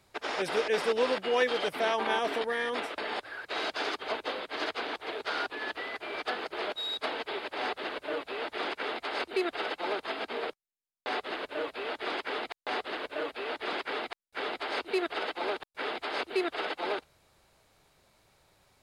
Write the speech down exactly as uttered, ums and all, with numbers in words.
Is the, is the little boy with the foul mouth around?